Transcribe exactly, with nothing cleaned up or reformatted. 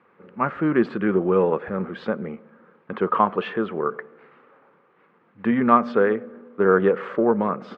My food is to do the will of him who sent me and to accomplish his work. Do you not say, there are yet four months,